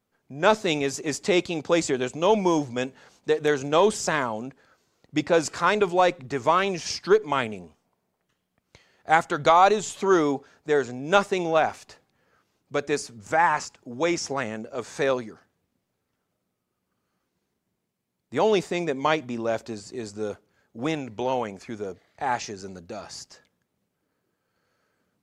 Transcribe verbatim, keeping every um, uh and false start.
Nothing is, is taking place here. There's no movement. There's no sound, because kind of like divine strip mining, after God is through, there's nothing left but this vast wasteland of failure. The only thing that might be left is, is the wind blowing through the ashes and the dust.